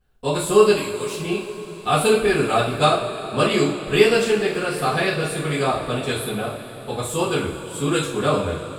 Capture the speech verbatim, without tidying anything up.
ఒక సోదరి రోషిని, అసలు పేరు రాధిక మరియు ప్రియదర్శన్ దగ్గర సహాయ దర్శకుడిగా పనిచేస్తున్న ఒక సోదరుడు సూరజ్ కూడా ఉన్నారు.